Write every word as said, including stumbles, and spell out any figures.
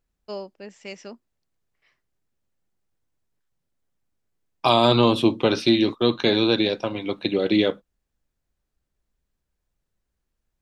O pues eso. Ah, no, súper sí, yo creo que eso sería también lo que yo haría.